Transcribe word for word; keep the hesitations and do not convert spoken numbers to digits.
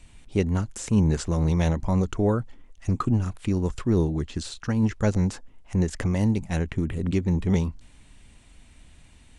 He had not seen this lonely man upon the tour, and could not feel the thrill which his strange presence and his commanding attitude had given to me.